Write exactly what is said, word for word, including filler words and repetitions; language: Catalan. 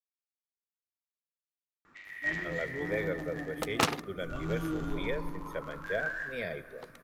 En les bodegues dels vaixells duren diversos dies sense menjar ni aigua.